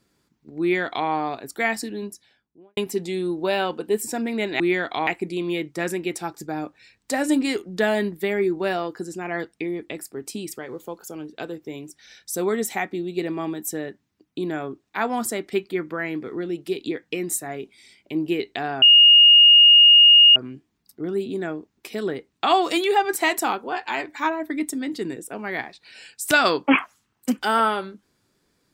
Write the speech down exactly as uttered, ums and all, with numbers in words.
we're all, as grad students, wanting to do well, but this is something that we're all, academia doesn't get talked about, doesn't get done very well because it's not our area of expertise, right? We're focused on other things. So we're just happy we get a moment to, you know, I won't say pick your brain, but really get your insight and get, uh, um, really, you know, kill it. Oh, and you have a TED Talk. What? I, how did I forget to mention this? Oh my gosh. So, um,